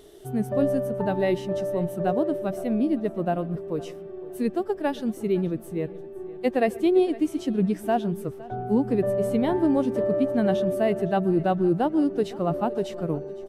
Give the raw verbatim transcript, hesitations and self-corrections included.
Сосна используется подавляющим числом садоводов во всем мире для плодородных почв. Цветок окрашен в сиреневый цвет. Это растение и тысячи других саженцев, луковиц и семян вы можете купить на нашем сайте дабл ю дабл ю дабл ю точка лофа точка ру.